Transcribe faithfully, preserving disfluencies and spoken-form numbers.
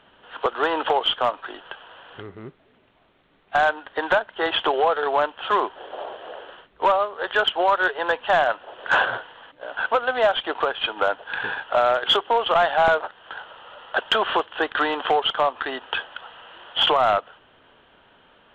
but reinforced concrete. Mm-hmm. And in that case, the water went through. Well, it's just water in a can. Well, let me ask you a question then. Uh, suppose I have a two-foot thick reinforced concrete slab,